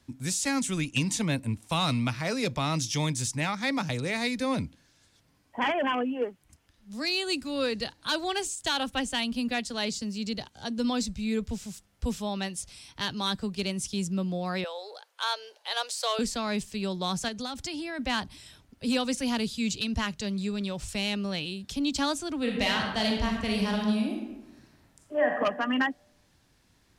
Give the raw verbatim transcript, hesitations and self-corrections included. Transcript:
this sounds really intimate and fun. Mahalia Barnes joins us now. Hey, Mahalia, how you doing? Hey, how are you? Really good. I want to start off by saying congratulations. You did uh, the most beautiful f- performance at Michael Gudinski's memorial. Um, and I'm so sorry for your loss. I'd love to hear about, he obviously had a huge impact on you and your family. Can you tell us a little bit about that impact that he had on you? Yeah, of course. I mean, I